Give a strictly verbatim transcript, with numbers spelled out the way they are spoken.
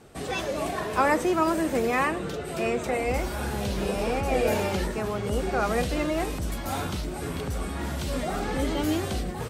Ahora sí, vamos a enseñar. Ese es. Bien, qué bonito. A ver el tuyo, Miguel.